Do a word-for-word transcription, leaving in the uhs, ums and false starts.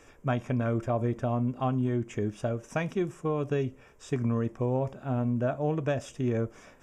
make a note of it on, on YouTube. So thank you for the Signal Report, and uh, all the best to you.